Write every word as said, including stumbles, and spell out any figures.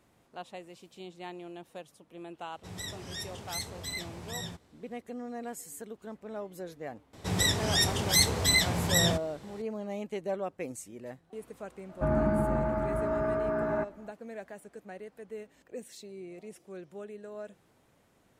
La șaizeci și cinci de ani un efort suplimentar pentru și o casă și un job. Bine că nu ne lasă să lucrăm până la optzeci de ani. Să murim înainte de a lua pensiile. Este foarte important să lucreze oamenii, că dacă merg acasă cât mai repede, cresc și riscul bolilor.